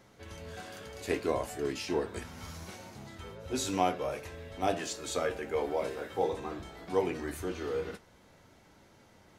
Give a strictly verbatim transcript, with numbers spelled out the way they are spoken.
take off very shortly. This is my bike, and I just decided to go white. I call it my rolling refrigerator.